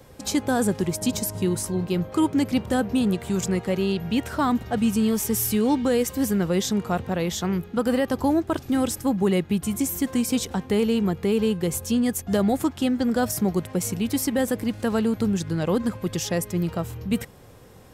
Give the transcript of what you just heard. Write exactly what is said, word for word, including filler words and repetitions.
Чета за туристические услуги. Крупный криптообменник Южной Кореи BitHump объединился с Seoul-based with Innovation Corporation. Благодаря такому партнерству более пятидесяти тысяч отелей, мотелей, гостиниц, домов и кемпингов смогут поселить у себя за криптовалюту международных путешественников.